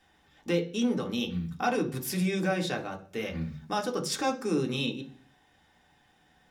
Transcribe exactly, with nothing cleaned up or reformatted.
でインドにある物流会社があって、うん、まあちょっと近くに